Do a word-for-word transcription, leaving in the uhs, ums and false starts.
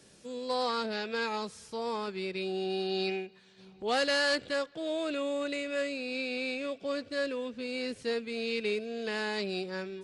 الله مع الصابرين ولا تقولوا لمن يقتل في سبيل الله أموات